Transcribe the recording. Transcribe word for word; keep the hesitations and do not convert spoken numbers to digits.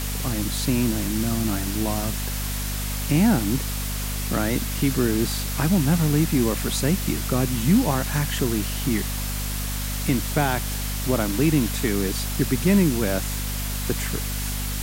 I am seen, I am known, I am loved. And, right, Hebrews, I will never leave you or forsake you. God, you are actually here. In fact, what I'm leading to is you're beginning with the truth.